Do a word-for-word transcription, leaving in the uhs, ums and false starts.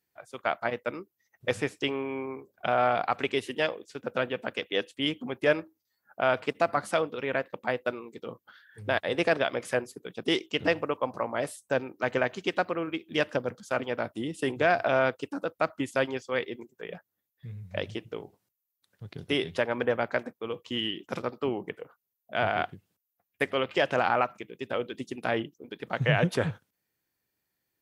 suka Python, existing uh, application-nya sudah terlanjur pakai P H P, kemudian uh, kita paksa untuk rewrite ke Python gitu. Nah, ini kan nggak make sense gitu. Jadi kita yang perlu compromise, dan lagi-lagi kita perlu li lihat gambar besarnya tadi, sehingga uh, kita tetap bisa nyesuaiin gitu ya. Hmm. Kayak gitu. Okay, Jadi okay. jangan mendambakan teknologi tertentu gitu. Uh, okay. Teknologi adalah alat gitu, tidak untuk dicintai, untuk dipakai aja.